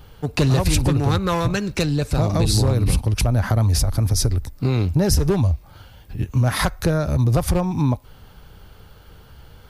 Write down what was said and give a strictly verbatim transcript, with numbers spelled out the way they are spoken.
مكلفين بالمهمه ومن كلفهم بالمهمه. باش نقول لك معناها حرام يسعى، خلينا نفسر لك. الناس هذوما ما حكى بظفرهم